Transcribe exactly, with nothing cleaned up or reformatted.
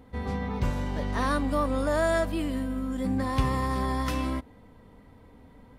but I'm gonna love you tonight.